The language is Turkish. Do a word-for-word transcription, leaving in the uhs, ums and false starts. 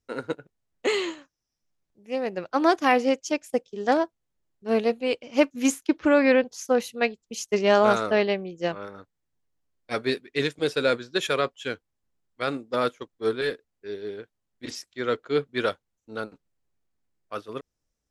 Bilemedim ama tercih edeceksek illa böyle bir hep Viski Pro görüntüsü hoşuma gitmiştir. Yalan Ha, söylemeyeceğim. aynen. Ya bir, Elif mesela bizde şarapçı. Ben daha çok böyle e, viski, rakı, bira. Bundan fazla alırım.